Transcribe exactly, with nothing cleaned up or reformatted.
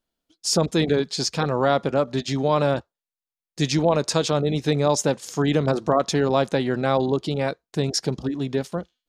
something to just kind of wrap it up. Did you want to, did you want to touch on anything else that freedom has brought to your life that you're now looking at things completely different?